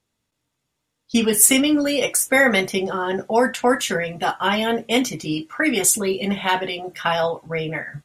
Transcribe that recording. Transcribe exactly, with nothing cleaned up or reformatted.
He was seemingly experimenting on or torturing the Ion entity previously inhabiting Kyle Rayner.